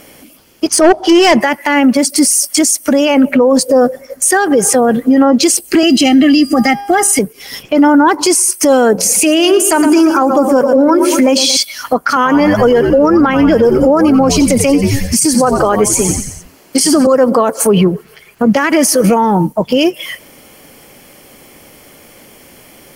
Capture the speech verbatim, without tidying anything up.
It's okay at that time just to just pray and close the service, or, you know, just pray generally for that person. You know, not just uh, saying something out of your own flesh or carnal or your own mind or your own emotions and saying, this is what God is saying. This is the word of God for you. Now, that is wrong, okay?